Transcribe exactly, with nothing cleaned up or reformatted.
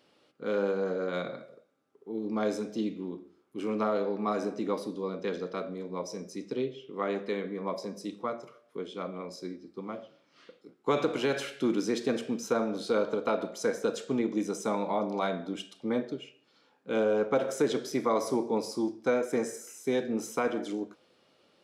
Uh, o mais antigo, o jornal mais antigo ao sul do Alentejo, datado de mil novecentos e três, vai até mil novecentos e quatro, depois já não se editou mais. Quanto a projetos futuros, este ano começamos a tratar do processo da disponibilização online dos documentos, uh, para que seja possível a sua consulta sem ser necessário deslocar.